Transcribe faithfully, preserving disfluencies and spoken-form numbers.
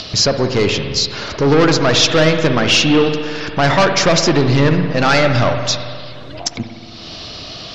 Supplications. The Lord is my strength and my shield. My heart trusted in him, and I am helped.